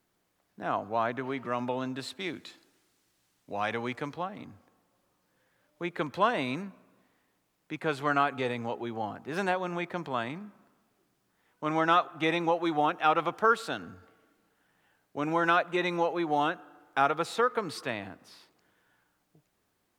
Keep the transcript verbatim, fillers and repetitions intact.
Now, why do we grumble and dispute? Why do we complain? We complain because we're not getting what we want. Isn't that when we complain? When we're not getting what we want out of a person. When we're not getting what we want out of a circumstance.